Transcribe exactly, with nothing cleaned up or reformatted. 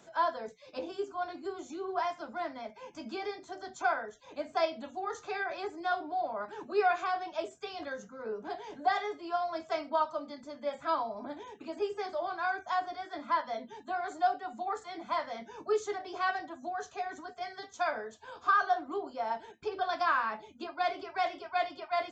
others, and he's going to use you as a remnant to get into the church and say, divorce care is no more. We are having a standards group. That is the only thing welcomed into this home, because he says on earth as it is in heaven, there is no divorce in heaven. We shouldn't be having divorce cares within the church. Hallelujah. People of God, get ready, get ready, get ready, get ready.